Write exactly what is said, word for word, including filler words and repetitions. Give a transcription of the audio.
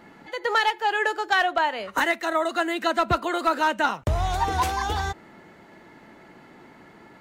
तुम्हारा करोड़ों का कारोबार है। अरे करोड़ों का नहीं कहा था, पकौड़ों का कहा था।